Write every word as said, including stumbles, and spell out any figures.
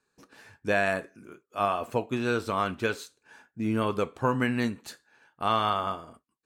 that uh, focuses on just, you know, the permanent uh,